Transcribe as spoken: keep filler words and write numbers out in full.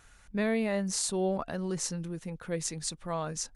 Marianne saw and listened with increasing surprise.